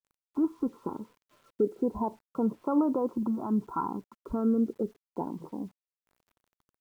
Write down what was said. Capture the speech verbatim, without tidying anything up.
This success, which should have consolidated the empire, determined its downfall.